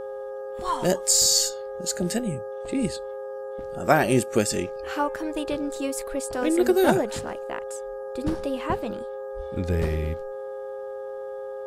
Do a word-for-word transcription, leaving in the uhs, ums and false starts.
Whoa. Let's let's continue. Jeez. Now that is pretty. How come they didn't use crystals I mean, in the village like that? Didn't they have any? They